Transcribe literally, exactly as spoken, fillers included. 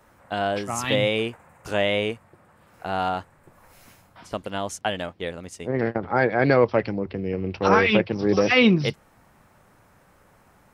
Uh, zwei, drei, uh, something else. I don't know. Here, let me see. Hang on. I, I know if I can look in the inventory, I if I can read it. it